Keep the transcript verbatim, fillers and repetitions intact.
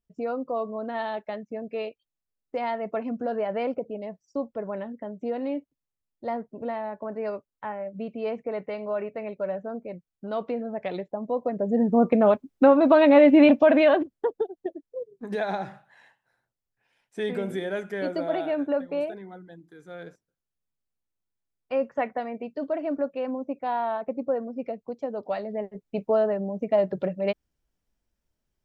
con una canción que sea de, por ejemplo, de Adele, que tiene súper buenas canciones. La, la, como te digo, a B T S que le tengo ahorita en el corazón, que no pienso sacarles tampoco, entonces es como que no, no me pongan a decidir, por Dios. Ya. Sí, Sí. consideras que, ¿Y o tú, por sea, ejemplo, te qué? gustan igualmente, ¿sabes? Exactamente. ¿Y tú, por ejemplo, qué música, qué tipo de música escuchas o cuál es el tipo de música de tu preferencia?